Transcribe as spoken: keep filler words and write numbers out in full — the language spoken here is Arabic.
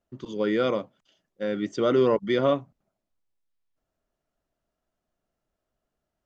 بنت صغيرة آه، بيسيبها له يربيها.